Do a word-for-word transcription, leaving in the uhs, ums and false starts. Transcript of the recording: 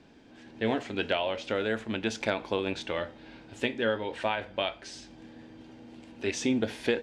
They weren't from the dollar store, they were from a discount clothing store. I think they were about five bucks. They seemed to fit